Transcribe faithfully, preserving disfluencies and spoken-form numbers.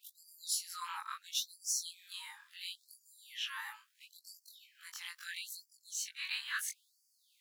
сезона обычно зимние, летние уезжаем на территории Сибири.